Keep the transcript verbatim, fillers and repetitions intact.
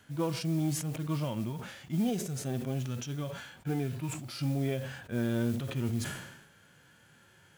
gorszym ministrem tego rządu i nie jestem w stanie pojąć, dlaczego premier Tusk utrzymuje to kierownictwo.